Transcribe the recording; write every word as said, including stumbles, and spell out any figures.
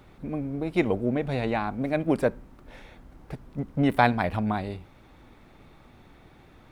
มึงไม่คิดว่ากูไม่พยายามไม่งั้นกูจะมีแฟนใหม่ทำไม